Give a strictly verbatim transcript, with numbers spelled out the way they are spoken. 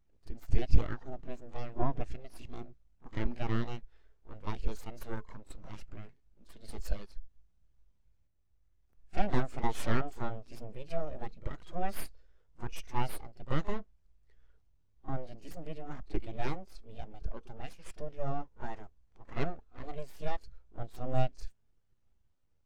dem Feld hier auch ablesen wollen, wo befindet sich mein Programm gerade und welcher Sensor kommt zum Beispiel zu dieser Zeit. Vielen Dank für das Schauen von diesem Video über die Bug-Tools Watch Trace und Debugger. Und in diesem Video habt ihr gelernt, wie ihr mit Automation Studio euer Programm analysiert und somit